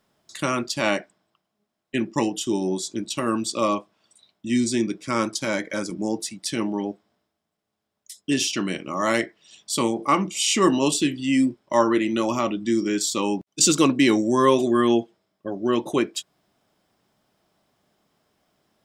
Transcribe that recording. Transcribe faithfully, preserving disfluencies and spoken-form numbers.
Kontakt in Pro Tools in terms of using the Kontakt as a multi-timbral instrument. All right, so I'm sure most of you already know how to do this, so this is going to be a real real a real quick